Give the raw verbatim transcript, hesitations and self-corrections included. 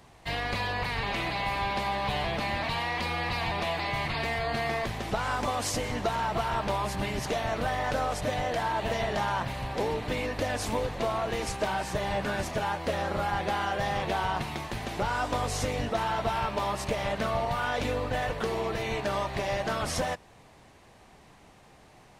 Vamos Silva, vamos mis guerreros de la grela, humildes futbolistas de nuestra terra galega. Vamos Silva, vamos que no hay un Herculino que no se...